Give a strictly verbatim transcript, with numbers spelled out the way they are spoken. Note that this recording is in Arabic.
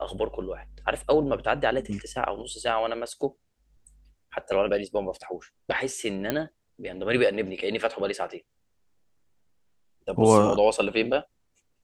اخبار كل واحد. عارف اول ما بتعدي عليا تلت ساعه او نص ساعه وانا ماسكه، حتى لو انا بقالي اسبوع ما بفتحوش، بحس ان انا يعني ضميري بيأنبني كاني فاتحه بقالي ساعتين. طب بص هو الموضوع وصل لفين بقى.